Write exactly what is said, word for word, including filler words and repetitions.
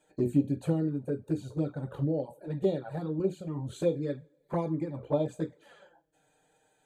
if you determine that this is not going to come off. And again, I had a listener who said he had a problem getting a plastic